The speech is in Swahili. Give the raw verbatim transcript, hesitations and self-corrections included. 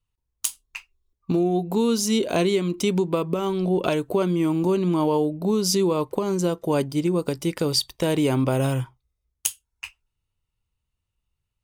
Muuguzi aliyemtibu babangu alikuwa miongoni mwa wauguzi wa kwanza kuajiriwa katika hospitali ya Mbarara.